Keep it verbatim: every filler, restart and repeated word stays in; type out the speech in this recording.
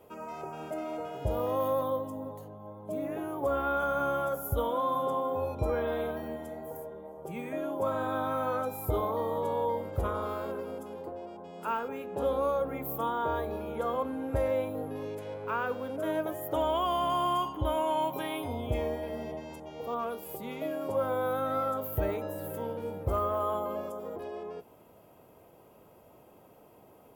Lord, you are so great, you are so kind. I will glorify your name. I will never stop loving you, 'cause you are faithful God.